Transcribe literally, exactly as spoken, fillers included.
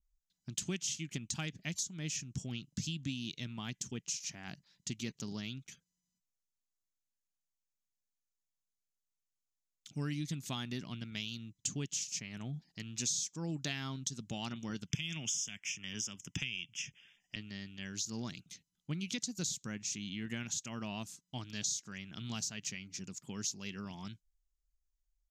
On Twitch, you can type exclamation point P B in my Twitch chat to get the link. Or you can find it on the main Twitch channel and just scroll down to the bottom where the panels section is of the page. And then there's the link. When you get to the spreadsheet, you're going to start off on this screen, unless I change it, of course, later on.